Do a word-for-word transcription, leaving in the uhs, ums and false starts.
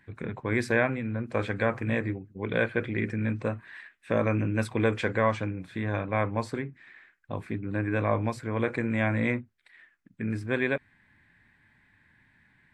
كويسة يعني إن أنت شجعت نادي والآخر لقيت إن أنت فعلا الناس كلها بتشجعه عشان فيها لاعب مصري، أو في النادي ده لاعب مصري. ولكن يعني إيه، بالنسبة لي لا.